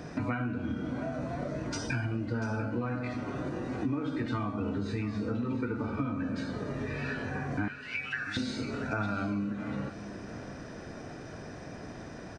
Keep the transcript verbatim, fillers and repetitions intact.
Vanden. And uh, like most guitar builders, he's a little bit of a hermit. And he lives um,